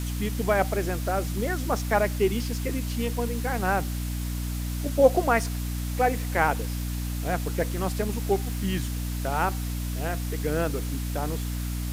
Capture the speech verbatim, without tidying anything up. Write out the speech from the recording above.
O espírito vai apresentar as mesmas características que ele tinha quando encarnado, um pouco mais clarificadas, né? Porque aqui nós temos o corpo físico, tá? Né? Pegando aqui, está nos,